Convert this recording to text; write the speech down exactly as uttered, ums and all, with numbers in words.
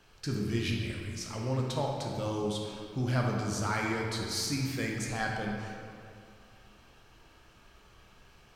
to the visionaries. I want to talk to those who have a desire to see things happen